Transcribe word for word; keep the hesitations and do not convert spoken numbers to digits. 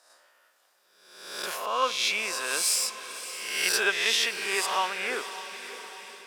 Oh, Jesus, to the mission he is calling you.